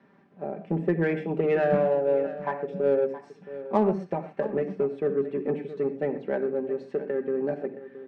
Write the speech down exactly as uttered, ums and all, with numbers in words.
uh, configuration data, package lists, all the stuff that makes those servers do interesting things rather than just sit there doing nothing.